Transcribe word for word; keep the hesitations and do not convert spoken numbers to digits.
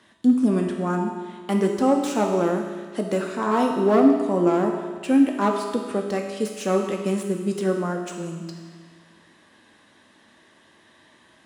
Inclement one, and the tall traveler had the high, warm collar turned up to protect his throat against the bitter March wind.